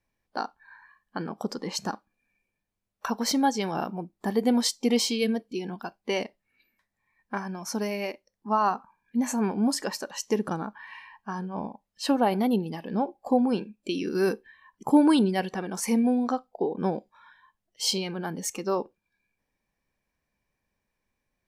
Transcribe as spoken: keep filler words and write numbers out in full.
た、あの、ことでした。鹿児島人はもう誰でも知ってる シーエム っていうのがあって、あの、それは、皆さんももしかしたら知ってるかな？あの、将来何になるの？公務員っていう、公務員になるための専門学校の シーエム なんですけど、